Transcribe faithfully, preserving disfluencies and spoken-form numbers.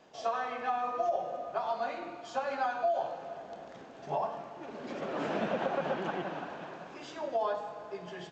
Say no more. Know what I mean? Say no more. What? Is your wife interested?